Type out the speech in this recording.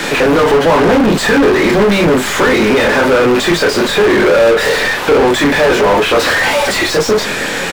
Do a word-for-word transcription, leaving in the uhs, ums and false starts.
and number one, maybe two of these, maybe even three, and have um, two sets of two, uh, or two pairs rather, should I say, two sets of two.